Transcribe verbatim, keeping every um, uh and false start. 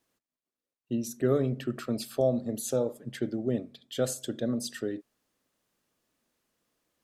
He's going to transform himself into the wind just to demonstrate.